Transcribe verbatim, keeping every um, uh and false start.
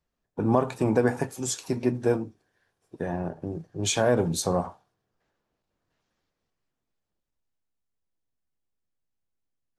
الماركتينج ده بيحتاج فلوس كتير جدا. يعني مش عارف بصراحة.